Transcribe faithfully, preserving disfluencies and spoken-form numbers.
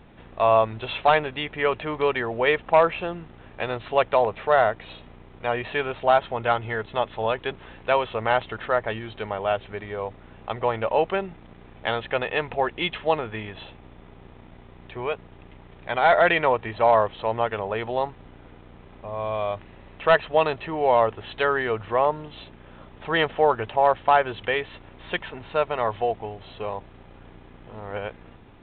Um, just find the D P O two, go to your wave portion, and then select all the tracks. Now you see this last one down here, it's not selected. That was the master track I used in my last video. I'm going to open, and it's going to import each one of these to it. And I already know what these are, so I'm not going to label them. Uh, tracks one and two are the stereo drums, three and four are guitar, five is bass, six and seven are vocals, so, alright.